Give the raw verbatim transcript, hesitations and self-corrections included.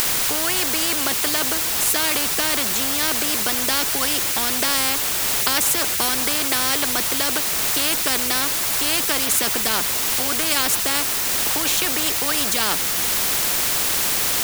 कोई भी मतलब साढ़े घर जियां भी बंदा कोई आंदा है, अस आंदे नाल मतलब केह् करना, केह् करी सकदा, ओह्दे आस्तै कुछ बी होई जा।